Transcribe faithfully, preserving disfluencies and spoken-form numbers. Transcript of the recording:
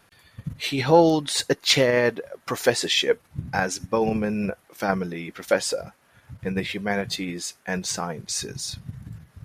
He holds a chaired professorship as Bowman Family Professor in the Humanities and Sciences.